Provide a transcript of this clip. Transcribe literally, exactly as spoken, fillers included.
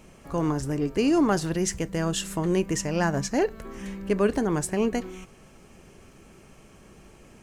μας δελτίο, μας βρίσκεται ως Φωνή της Ελλάδας ΕΡΤ και μπορείτε να μας στέλνετε